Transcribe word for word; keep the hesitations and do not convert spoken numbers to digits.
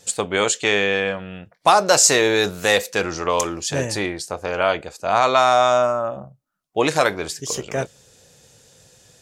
ηθοποιός και πάντα σε δεύτερους ρόλους, έτσι, ναι. σταθερά και αυτά, αλλά πολύ χαρακτηριστικός.